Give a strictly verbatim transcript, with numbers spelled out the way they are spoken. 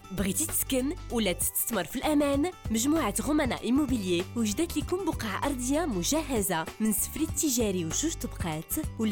بغيتي تسكن ولا تستثمر في الأمان؟ مجموعة غمنا إيموبيليي وجدت لكم بقعة أرضية مجهزة من سفريت تجاري وجوج طبقات